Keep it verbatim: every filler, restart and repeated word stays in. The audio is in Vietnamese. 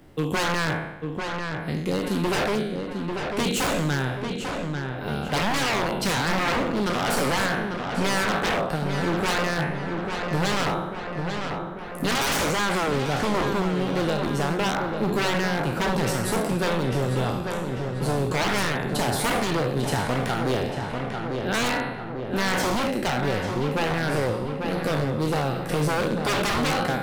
Ukraine, Ukraine. Cái thì như vậy cái cái chuyện mà cái chuyện mà đánh nhau chả ai nói nhưng mà nó đã xảy ra. Nga nó tạo thằng Ukraine, đúng không? Đúng không? Nếu nó đã xảy ra rồi và không một không bây giờ bị gián đoạn, Ukraine thì không thể sản xuất kinh doanh bình thường được. Rồi có nhà cũng chả xuất đi được vì chả còn cảng biển, chả còn cảng biển. Đấy. Nga chiếm hết cái cảng biển của Ukraine rồi, còn bây giờ thế giới toàn vắng cả